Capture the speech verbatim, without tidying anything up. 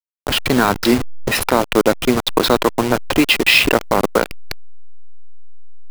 Ashkenazi è stato dapprima sposato con l'attrice Shira Farber.